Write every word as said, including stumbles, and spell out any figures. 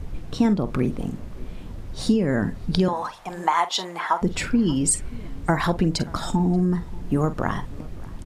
candle breathing. Here, you'll imagine how the trees are helping to calm your breath.